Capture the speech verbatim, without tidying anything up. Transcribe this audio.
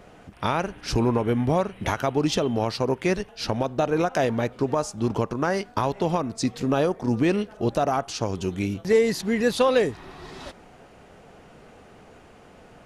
আর ষোলো নভেম্বর ঢাকা বরিশাল মহাসড়কের সমাদদার এলাকায় মাইক্রোবাস দুর্ঘটনায় আহত হন চিত্রনায়ক রুবেল ও তার আট সহযোগী। যে স্পিডে চলে